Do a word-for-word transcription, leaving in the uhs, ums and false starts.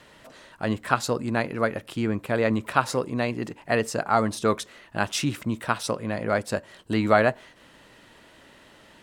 Our Newcastle United writer Kieran Kelly, our Newcastle United editor Aaron Stokes, and our chief Newcastle United writer Lee Ryder.